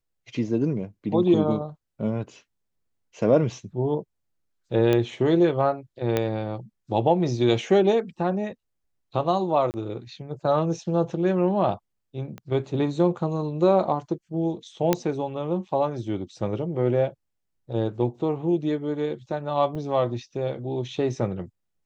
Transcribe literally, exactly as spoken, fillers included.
Hiç izledin mi? Bilim Hadi kurgu. ya. Evet. Sever misin? Bu e, şöyle ben e, babam izliyor. Ya şöyle bir tane kanal vardı. Şimdi kanalın ismini hatırlayamıyorum ama in- böyle televizyon kanalında artık bu son sezonlarını falan izliyorduk sanırım. Böyle e, Doctor Who diye böyle bir tane abimiz vardı işte bu şey sanırım.